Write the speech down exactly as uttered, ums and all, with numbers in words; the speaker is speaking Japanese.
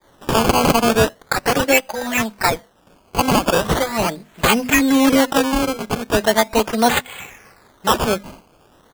開催される語り部講演会、主なテーマやだんだんの有料化になることを伺っていきます。まず、